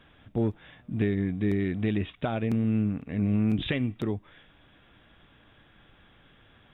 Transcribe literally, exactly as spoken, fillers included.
de, de, del estar en un, en un centro